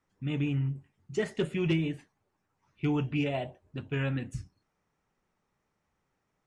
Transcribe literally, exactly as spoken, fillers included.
Maybe in just a few days he would be at the pyramids.